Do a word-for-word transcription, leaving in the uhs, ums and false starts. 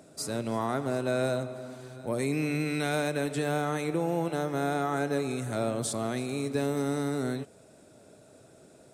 أحسن عملا وإنا لجاعلون ما عليها صعيدا